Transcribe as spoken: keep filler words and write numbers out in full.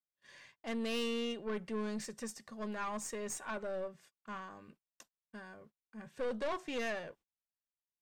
And they were doing statistical analysis out of um, uh, uh, Philadelphia